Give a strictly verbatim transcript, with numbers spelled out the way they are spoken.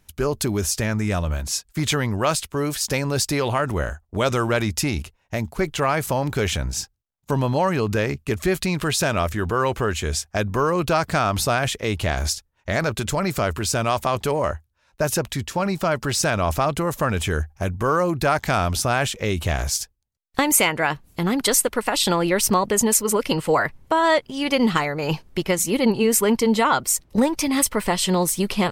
built to withstand the elements, featuring rust-proof stainless steel hardware, weather-ready teak, and quick-dry foam cushions. For Memorial Day, get fifteen percent off your Burrow purchase at burrow.com slash ACAST and up to twenty-five percent off outdoor. That's up to twenty-five percent off outdoor furniture at burrow.com slash ACAST. I'm Sandra, and I'm just the professional your small business was looking for. But you didn't hire me because you didn't use LinkedIn Jobs. LinkedIn has professionals you can't